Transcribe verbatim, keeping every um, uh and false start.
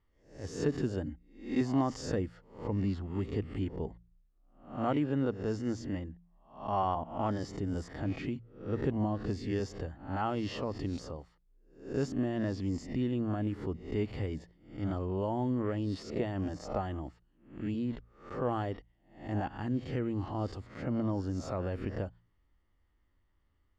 A citizen is not safe from these wicked people. Not even the businessmen are honest in this country. Look at Marcus Jooste. Now he shot himself. This man has been stealing money for decades in a long-range scam at Steinhoff. Greed, pride, and the uncaring heart of criminals in South Africa